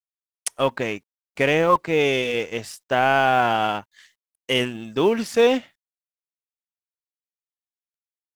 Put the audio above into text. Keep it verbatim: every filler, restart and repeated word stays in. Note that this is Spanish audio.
Ok, creo que está el dulce,